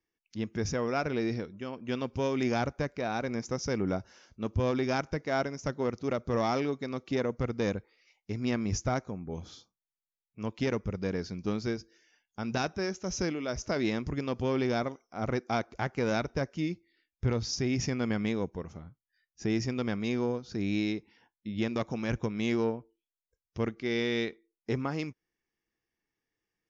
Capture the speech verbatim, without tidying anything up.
Y empecé a orar y le dije, yo, yo no puedo obligarte a quedar en esta célula, no puedo obligarte a quedar en esta cobertura, pero algo que no quiero perder es mi amistad con vos. No quiero perder eso. Entonces, andate de esta célula, está bien, porque no puedo obligar a, a, a quedarte aquí, pero seguí siendo mi amigo, porfa. Seguí siendo mi amigo, seguí yendo a comer conmigo, porque es más importante